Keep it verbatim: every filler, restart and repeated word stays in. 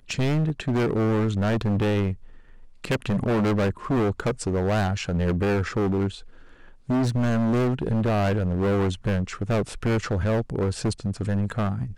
chained to their oars night and day, kept in order by cruel cuts of the lash on their bare shoulders, these men lived and died on the rower's bench without spiritual help or assistance of any kind.